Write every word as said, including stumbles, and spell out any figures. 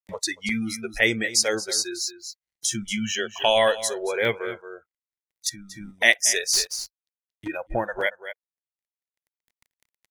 to use the payment services to use your cards or whatever to access, you know, pornography.